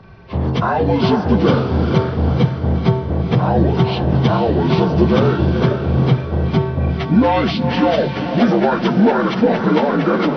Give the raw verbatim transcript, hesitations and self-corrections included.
Hours of the day. Hours, hours of the day. Nice job. We arrived at nine o'clock and I did it.